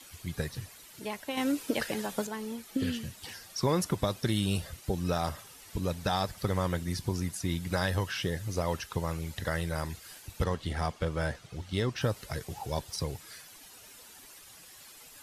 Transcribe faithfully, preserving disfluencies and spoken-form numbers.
Vítajte. Ďakujem, ďakujem za pozvanie. Tešne. Slovensko patrí podľa, podľa dát, ktoré máme k dispozícii, k najhoršie zaočkovaným krajinám proti há pé vé u dievčat aj u chlapcov.